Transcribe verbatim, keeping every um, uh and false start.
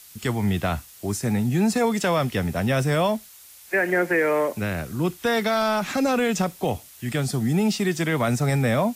지켜봅니다. 오세는 윤세호 기자와 함께합니다. 안녕하세요. 네, 안녕하세요. 네, 롯데가 하나를 잡고 육 연속 위닝 시리즈를 완성했네요.